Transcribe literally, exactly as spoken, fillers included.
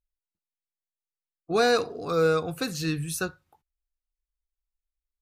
Ouais, euh, en fait, j'ai vu ça.